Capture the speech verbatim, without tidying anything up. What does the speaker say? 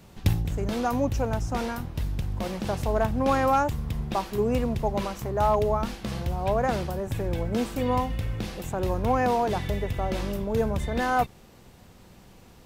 Se inunda mucho en la zona, con estas obras nuevas va a fluir un poco más el agua en la obra, me parece buenísimo, es algo nuevo, la gente está también muy emocionada.